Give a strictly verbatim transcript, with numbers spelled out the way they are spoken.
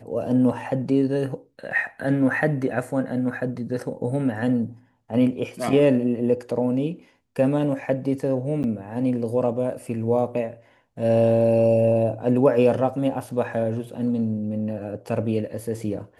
وأن نحدد أن نحدد عفوا أن نحدثهم عن عن نعم. الاحتيال الإلكتروني، كما نحدثهم عن الغرباء في الواقع. آه، الوعي الرقمي أصبح جزءا من من التربية الأساسية.